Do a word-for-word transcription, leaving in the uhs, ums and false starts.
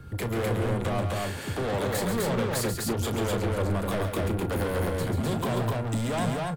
Kevyen kaataan puoleksi vuodeksi, jossa tulee tämä kaikki tukipedoivat mukaan ja